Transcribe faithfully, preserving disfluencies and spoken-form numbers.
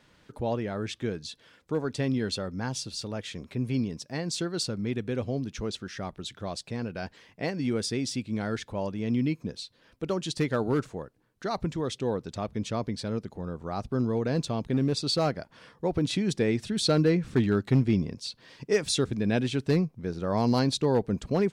Quality Irish goods. For over ten years, our massive selection, convenience, and service have made a bit of home the choice for shoppers across Canada and the U S A seeking Irish quality and uniqueness. But don't just take our word for it. Drop into our store at the Topkin Shopping Centre at the corner of Rathburn Road and Tompkin in Mississauga. We're open Tuesday through Sunday for your convenience. If surfing the net is your thing, visit our online store open twenty-four